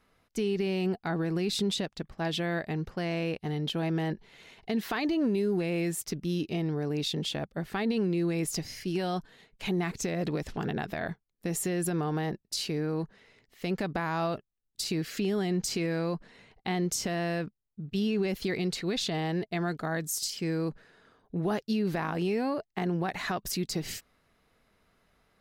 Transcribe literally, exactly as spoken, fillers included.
dating, our relationship to pleasure and play and enjoyment, and finding new ways to be in relationship or finding new ways to feel connected with one another. This is a moment to think about, to feel into, and to be with your intuition in regards to what you value and what helps you to f-